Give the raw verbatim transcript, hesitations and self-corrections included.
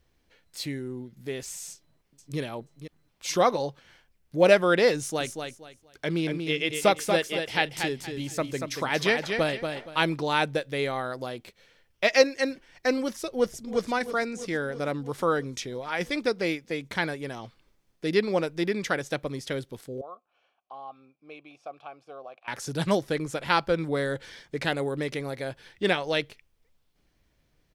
to this, you know, struggle, whatever it is. Like, like, like, I mean, I mean it, it, it sucks, sucks that, that it had, had to, to be something, something tragic, tragic but, but, but I'm glad that they are like, and, and, and with, with, with my friends here that I'm referring to, I think that they, they kind of, you know, they didn't want to, they didn't try to step on these toes before. Um, maybe sometimes there are like accidental things that happened where they kind of were making like a, you know, like